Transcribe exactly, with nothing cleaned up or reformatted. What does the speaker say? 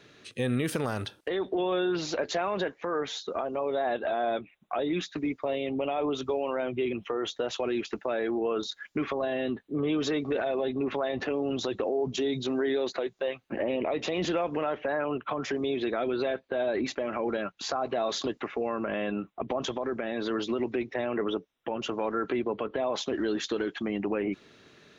in Newfoundland? It was a challenge at first. I know that. Uh, I used to be playing, when I was going around gigging first, that's what I used to play, was Newfoundland music, uh, like Newfoundland tunes, like the old jigs and reels type thing. And I changed it up when I found country music. I was at uh, Eastbound Hoedown, saw Dallas Smith perform, and a bunch of other bands. There was Little Big Town, there was a bunch of other people, but Dallas Smith really stood out to me in the way he